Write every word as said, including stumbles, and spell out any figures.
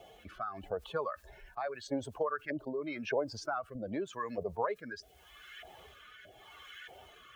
He found her killer. Eyewitness News reporter Kim Kalunian joins us now from the newsroom with a break in this.